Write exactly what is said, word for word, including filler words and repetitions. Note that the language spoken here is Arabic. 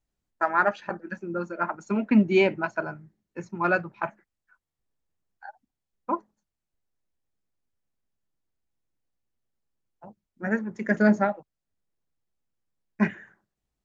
فما اعرفش حد بالاسم ده بصراحة، بس ممكن دياب مثلا، اسم ولد وبحرف. شفت؟ ما لازم تيجي، كانت صعبة.